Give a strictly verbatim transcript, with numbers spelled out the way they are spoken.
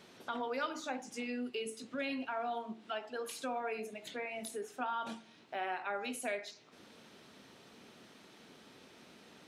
And what we always try to do is to bring our own like little stories and experiences from uh, our research